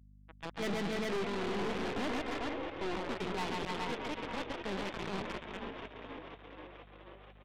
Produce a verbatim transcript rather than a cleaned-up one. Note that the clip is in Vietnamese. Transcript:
nhân nhân nhân nhân nhân